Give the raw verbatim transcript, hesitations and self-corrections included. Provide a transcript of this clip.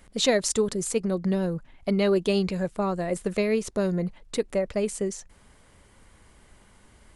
The sheriff's daughter signaled no, and no again to her father as the various bowmen took their places.